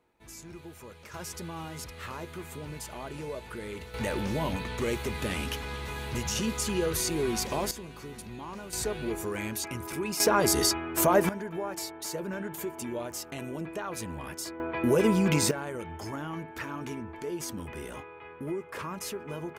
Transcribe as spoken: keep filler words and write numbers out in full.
Suitable for a customized, high-performance audio upgrade that won't break the bank. The G T O series also includes mono subwoofer amps in three sizes: five hundred watts, seven hundred fifty watts, and one thousand watts. Whether you desire a ground-pounding bass mobile or concert-level